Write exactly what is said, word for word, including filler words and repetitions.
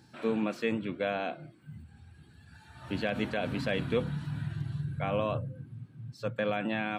Itu mesin juga bisa tidak bisa hidup kalau setelannya